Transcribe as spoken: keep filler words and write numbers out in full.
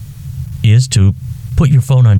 is to put your phone on